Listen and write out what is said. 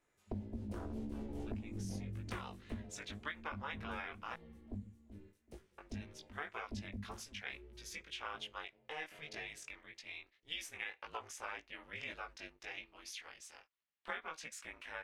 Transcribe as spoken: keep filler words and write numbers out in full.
Looking super dull. So to bring back my glow, I Upton's Probiotic Concentrate to supercharge my everyday skin routine, using it alongside your Really London Day Moisturiser. Probiotic skincare